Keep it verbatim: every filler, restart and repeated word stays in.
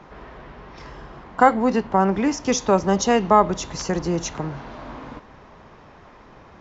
как будет по английски что означает бабочка сердечком